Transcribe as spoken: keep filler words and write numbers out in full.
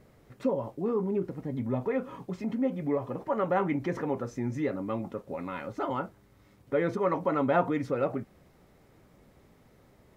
toa, wewe mwenyewe utapata jibu lako. Kwa hiyo usinitumie jibu lako. Nakupa namba yangu in case kama utasinzia, namba yangu utakuwa nayo. Sawa? Kwa hiyo sio nakupa namba yako ili swali lako